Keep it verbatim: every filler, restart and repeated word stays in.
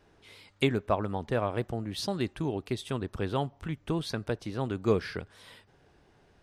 Et le parlementaire a répondu sans détour aux questions des présents, plutôt sympathisants de gauche.